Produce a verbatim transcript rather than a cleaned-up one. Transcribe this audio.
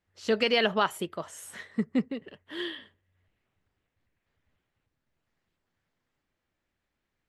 Yo quería los básicos.